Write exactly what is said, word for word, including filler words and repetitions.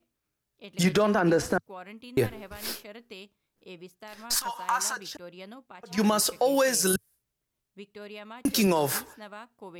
You don't understand. So as a child, you must always thinking of